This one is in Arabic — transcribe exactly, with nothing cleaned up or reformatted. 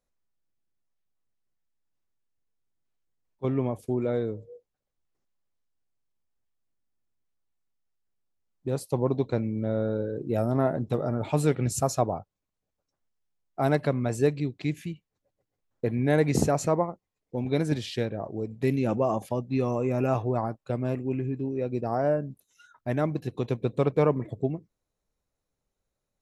كله مقفول، ايوه. يا اسطى برضه كان آه، يعني انا انت انا الحظر كان الساعه سبعة. انا كان مزاجي وكيفي ان انا اجي الساعه سبعة واقوم جاي نازل الشارع والدنيا بقى فاضيه، يا لهوي على الجمال والهدوء يا جدعان. اي نعم، بت... كنت بتضطر تهرب من الحكومه.